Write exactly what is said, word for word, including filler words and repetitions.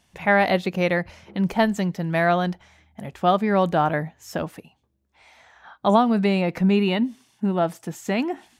paraeducator in Kensington, Maryland, and her twelve-year-old daughter, Sophie. Along with being a comedian who loves to sing,